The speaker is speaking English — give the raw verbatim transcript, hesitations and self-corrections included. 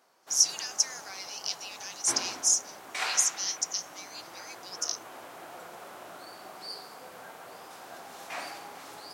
Soon after arriving in the United States, Reese met and married Mary Bolton.